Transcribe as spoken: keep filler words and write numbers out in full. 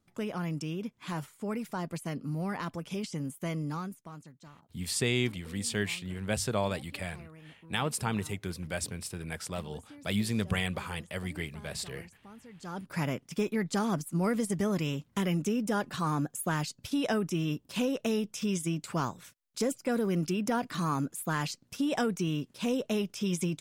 on Indeed have forty-five percent more applications than non-sponsored jobs. You've saved, you've researched, and you've invested all that you can. Now it's time to take those investments to the next level by using the brand behind every great investor. Sponsored job credit to get your jobs more visibility at Indeed.com slash P-O-D-K-A-T-Z 12. Just go to Indeed.com slash P-O-D-K-A-T-Z